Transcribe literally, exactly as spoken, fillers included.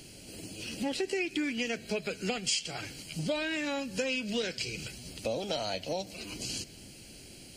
What are they doing in a pub at lunchtime? Why aren't they working? Bon idle.